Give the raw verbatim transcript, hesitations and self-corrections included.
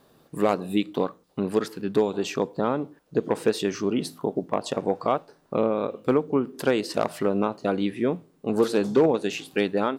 Vlad Victor, în vârstă de douăzeci și opt de ani, de profesie jurist, cu ocupație avocat. Pe locul trei se află Natea Liviu, în vârstă de douăzeci și trei de ani,